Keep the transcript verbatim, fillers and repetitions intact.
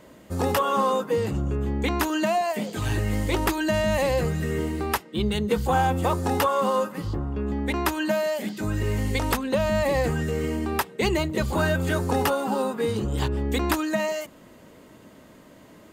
Kubobe, bitule, bitule, inende fwa kubobe, bitule, bitule, inende fwa kubobe, bitule.